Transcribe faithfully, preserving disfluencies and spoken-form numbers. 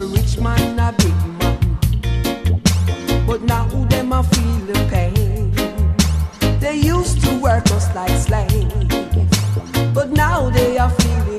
Rich man a big man, but now them a feel the pain. They used to work us like slaves, but now they are feeling